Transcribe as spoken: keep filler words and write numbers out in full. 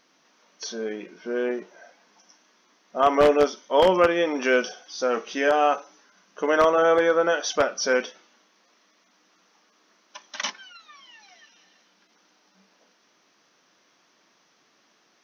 T V. Ramona's already injured, so Kiar coming on earlier than expected.